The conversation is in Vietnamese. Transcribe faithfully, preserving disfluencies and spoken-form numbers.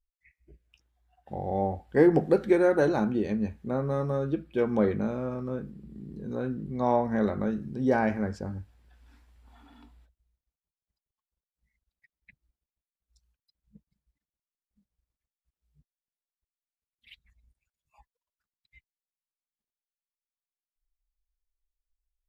Ồ, cái mục đích cái đó để làm gì em nhỉ? Nó nó nó giúp cho mì nó nó nó ngon hay là nó nó dai hay là sao?